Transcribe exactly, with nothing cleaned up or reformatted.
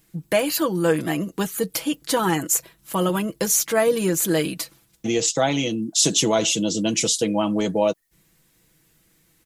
Battle looming with the tech giants following Australia's lead. The Australian situation is an interesting one whereby